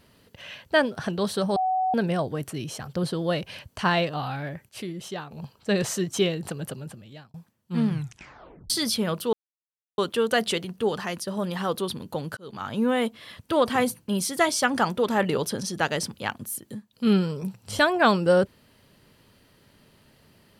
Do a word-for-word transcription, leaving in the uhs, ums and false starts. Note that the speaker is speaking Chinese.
但很多时候真的没有为自己想，都是为胎儿去想这个世界怎么怎么怎么样。 嗯, 嗯事前有做就在决定堕胎之后你还有做什么功课吗？因为堕胎你是在香港堕胎流程是大概什么样子？嗯，香港的